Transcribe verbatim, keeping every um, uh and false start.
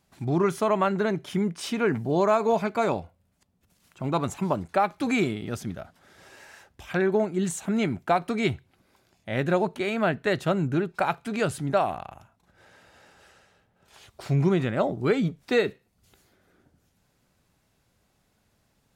물을 썰어 만드는 김치를 뭐라고 할까요? 정답은 삼 번 깍두기였습니다. 팔공일삼 님 깍두기. 애들하고 게임할 때 전 늘 깍두기였습니다. 궁금해지네요. 왜 이때